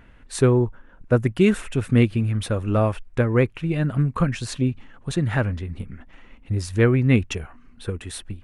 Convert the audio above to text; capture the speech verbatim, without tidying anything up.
so that the gift of making himself loved directly and unconsciously was inherent in him, in his very nature, so to speak.